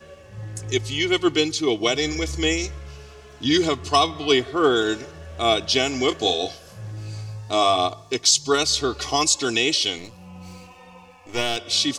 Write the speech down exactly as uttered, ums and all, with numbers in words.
If you've ever been to a wedding with me, you have probably heard uh, Jen Whipple uh, express her consternation that she